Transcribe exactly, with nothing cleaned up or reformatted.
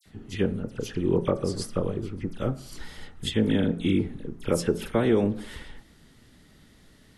ziemne, czyli łopata została już wbita w ziemię i prace trwają.